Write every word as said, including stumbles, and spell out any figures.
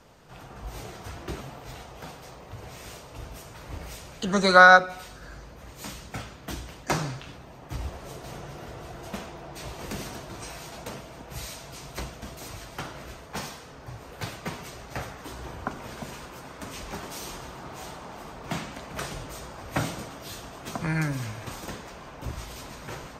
이쁘세가 음.